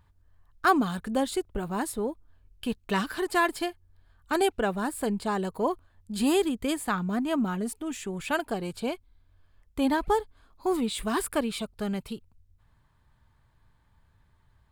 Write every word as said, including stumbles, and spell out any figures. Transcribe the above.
આ માર્ગદર્શિત પ્રવાસો કેટલા ખર્ચાળ છે અને પ્રવાસ સંચાલકો જે રીતે સામાન્ય માણસનું શોષણ કરે છે તેના પર હું વિશ્વાસ કરી શકતો નથી.